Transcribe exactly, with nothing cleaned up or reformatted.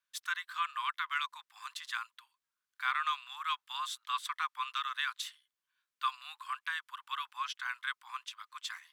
ପାଞ୍ଚ ତାରିଖ ନଅଟା ବେଳକୁ ପହଞ୍ଚି ଯାଆନ୍ତୁ, କାରଣ ମୋର ବସ୍ ଦଶଟା ପନ୍ଦରରେ ଅଛି, ତ ମୁଁ ଘଣ୍ଟାଏ ପୂର୍ବରୁ ବସ୍ ଷ୍ଟାଣ୍ଡରେ ପହଞ୍ଚିବାକୁ ଚାହେଁ।